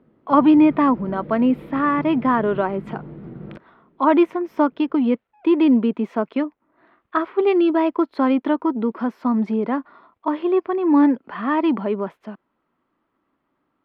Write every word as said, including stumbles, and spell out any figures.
अभिनेता हुन पनि साह्रै गाह्रो रहेछ। अडिसन सकिएको यति दिन बितिसक्यो, आफूले निभाएको चरित्रको दुःख सम्झिएर अहिले पनि मन भारी भइबस्छ।